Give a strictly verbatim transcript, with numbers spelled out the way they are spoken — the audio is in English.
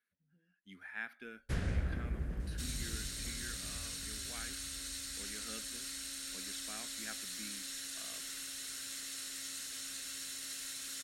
Mm-hmm. You have to be accountable to your to your uh, your wife or your husband or your spouse. You have to be uh,